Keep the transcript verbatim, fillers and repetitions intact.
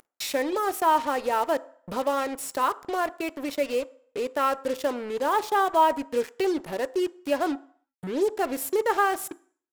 षण्मासाः यावत् भवान् स्टाक् मार्केट् विषये एतादृशं निराशावादिदृष्टिं धरतीत्यहं मूकविस्मितः अस्मि।